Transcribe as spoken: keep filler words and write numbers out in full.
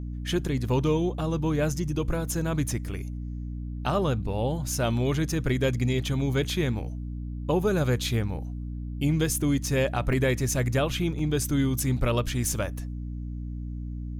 šetriť vodou alebo jazdiť do práce na bicykli. Alebo sa môžete pridať k niečomu väčšiemu. Oveľa väčšiemu. Investujte a pridajte sa k ďalším investujúcim pre lepší svet.